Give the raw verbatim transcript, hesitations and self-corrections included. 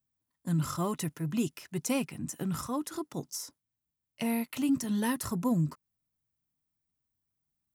Een groter publiek betekent een grotere pot. Er klinkt een luid gebonk.